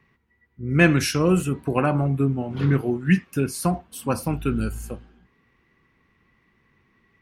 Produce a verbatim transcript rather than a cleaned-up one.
Même chose pour l'amendement numéro huit cent soixante-neuf.